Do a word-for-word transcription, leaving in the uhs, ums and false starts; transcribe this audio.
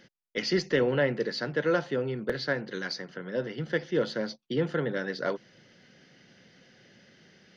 Existe una interesante relación inversa entre las enfermedades infecciosas y enfermedades autoinmunes.